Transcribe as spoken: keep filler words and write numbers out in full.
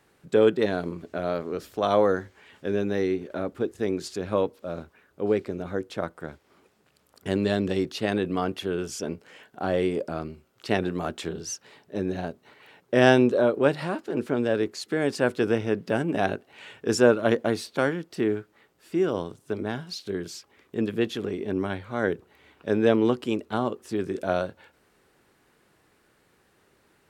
dodam uh, with flour, and then they uh, put things to help uh, awaken the heart chakra. And then they chanted mantras, and I um, chanted mantras and that. And uh, what happened from that experience after they had done that is that I, I started to feel the masters individually in my heart, and them looking out through the uh,